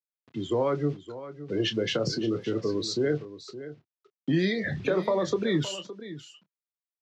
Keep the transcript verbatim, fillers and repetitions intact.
episódio, episódio, a gente deixar a segunda-feira para você. E quero falar sobre isso.